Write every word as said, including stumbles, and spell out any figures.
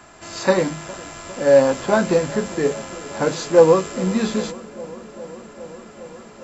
same uh, twenty and fifty hertz level. In this is